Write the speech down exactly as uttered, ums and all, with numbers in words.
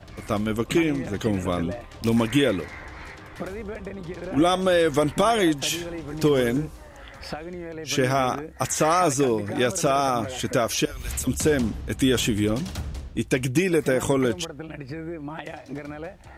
אותם מבקרים, זה כמובן לא מגיע לו. אולם ון פריג' טוען שההצעה הזו היא הצעה שתאפשר לצמצם את אי השוויון, היא תגדיל את היכולת